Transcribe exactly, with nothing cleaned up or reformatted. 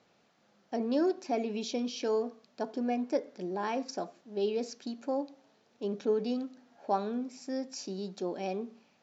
a new television show documented the lives of various people, including Huang Shiqi Joan